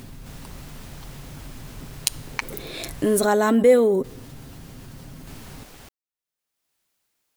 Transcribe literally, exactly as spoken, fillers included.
nzalambeu